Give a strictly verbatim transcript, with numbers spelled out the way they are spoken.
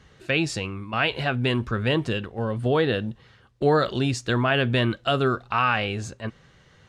facing might have been prevented or avoided, or at least there might have been other eyes and